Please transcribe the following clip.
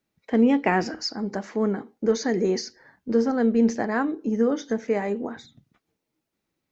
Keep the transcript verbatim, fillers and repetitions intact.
Tenia cases, amb tafona, dos cellers, dos alambins d'aram i dos de fer aigües.